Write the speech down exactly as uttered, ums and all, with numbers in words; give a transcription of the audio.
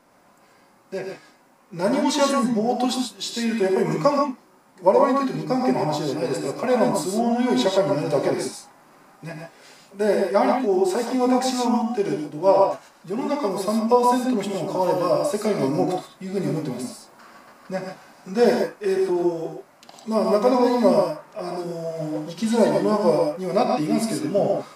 で、何も知らずにぼーっとしていると、やっぱり無関我々にとって無関係な話じゃないですから、彼らの都合の良い社会になるだけです。ね、で、やはりこう最近私が思っていることは、世の中の さんパーセント の人が変われば世界が動くというふうに思っています。ね、で、えーとまあ、なかなか今、あの生きづらい世の中にはなっていますけれども、